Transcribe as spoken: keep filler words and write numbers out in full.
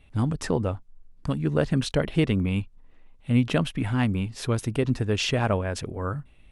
Now, Matilda, don't you let him start hitting me. And he jumps behind me so as to get into the shadow, as it were.